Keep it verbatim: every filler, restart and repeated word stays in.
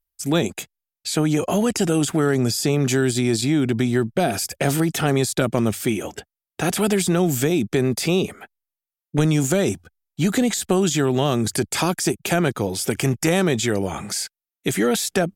Link. So you owe it to those wearing the same jersey as you to be your best every time you step on the field. That's why there's no vape in team. When you vape, you can expose your lungs to toxic chemicals that can damage your lungs. If you're a step